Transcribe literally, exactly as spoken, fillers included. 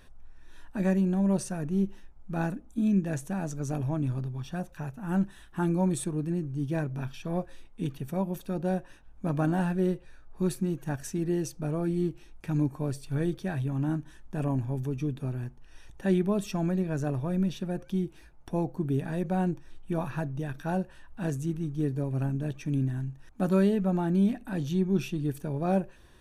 اگر این نام را سعدی بر این دسته از غزل‌ها نهاده باشد، قطعاً هنگام سرودن دیگر بخش‌ها اتفاق افتاده و به نحو حسن تقصیر است برای کم و کاستی هایی که احیانا در آنها وجود دارد. طیبات شامل غزل‌های می شود که پاک و بی عیبند یا حداقل از دید گردآورنده چنینند. بدایع به معنی عجیب و شگفت‌آور